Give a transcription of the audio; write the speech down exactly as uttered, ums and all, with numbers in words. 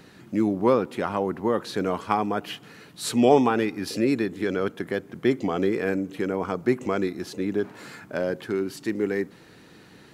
new world, yeah, how it works, you know, how much small money is needed, you know, to get the big money, and, you know, how big money is needed uh, to stimulate